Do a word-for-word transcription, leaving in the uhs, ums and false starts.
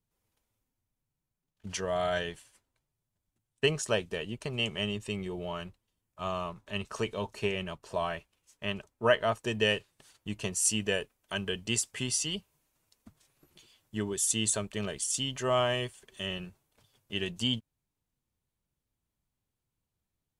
drive, things like that. You can name anything you want, um, and click OK and apply. And right after that, you can see that under this P C, you would see something like C drive and either D